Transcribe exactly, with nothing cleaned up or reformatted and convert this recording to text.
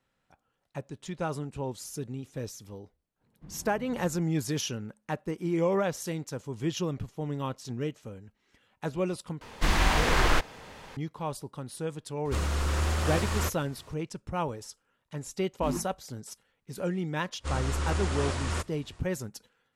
at the two thousand twelve Sydney Festival. Studying as a musician at the Eora Centre for Visual and Performing Arts in Redfern, as well as comp- Newcastle Conservatorium, Radical Sun's creative prowess and steadfast substance is only matched by his otherworldly stage presence